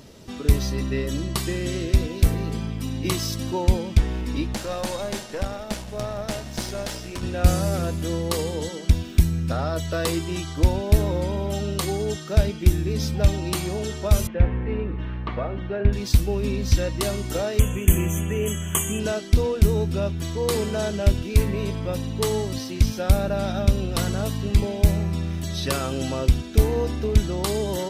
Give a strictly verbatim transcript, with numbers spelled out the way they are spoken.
Presidente Isko, ikaw ay dapat sa Senado. Tatay Digong, ukay bilis ng iyong pagdating. Pag-alis mo'y sadyang kay bilis din. Natulog ako, nanaginip ako, si Sara ang anak mo, siyang magtutulog.